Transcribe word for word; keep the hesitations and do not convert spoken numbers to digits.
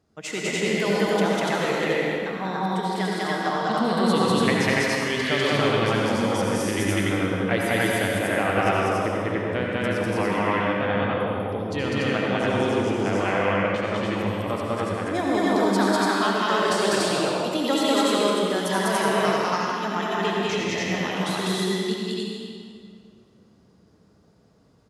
我去去中中讲讲的人，然后就是这样教导的。那时候是才才因为教授他有那种什么 specific 的 I C I 比赛啊，但但是从华人我记得是台湾还是是台湾人去去到到到没有没有，通常常他都会是一个系统，一定都是有有你的常常有要么要么有点点选，要么就是一一。